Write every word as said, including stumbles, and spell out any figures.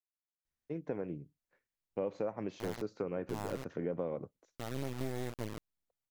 اتنين وتمانين. فهو بصراحة مش مانشستر يونايتد، للأسف إجابة غلط. معلومة جديدة جدا.